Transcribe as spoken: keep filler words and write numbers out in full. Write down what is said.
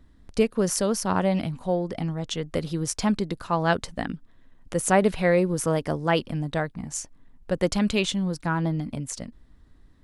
Dick was so sodden and cold and wretched that he was tempted to call out to them. The sight of Harry was like a light in the darkness, but the temptation was gone in an instant.